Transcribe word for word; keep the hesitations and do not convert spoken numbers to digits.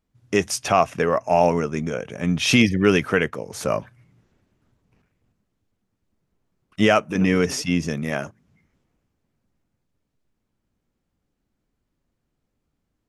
it's tough. They were all really good, and she's really critical. So, yep, the newest season. Yeah.